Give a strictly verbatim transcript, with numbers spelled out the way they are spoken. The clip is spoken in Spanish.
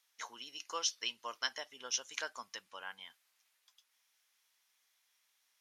y jurídicos de importancia filosófica contemporánea.